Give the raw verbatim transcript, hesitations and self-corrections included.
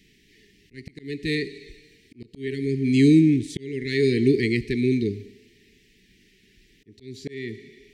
prácticamente no tuviéramos ni un solo rayo de luz en este mundo. Entonces,